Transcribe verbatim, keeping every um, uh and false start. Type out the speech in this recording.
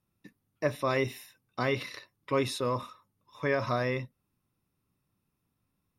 effaith eich croeso, hwyrhau